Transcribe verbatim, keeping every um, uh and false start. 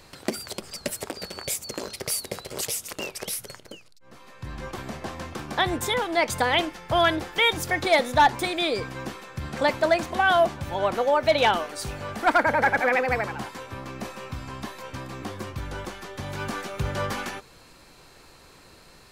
Until next time on Vids for Kids dot T V. Click the links below for more videos.